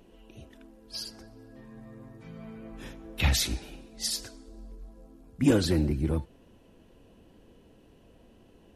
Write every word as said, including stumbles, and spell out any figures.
این است. کسی نیست. بیا زندگی را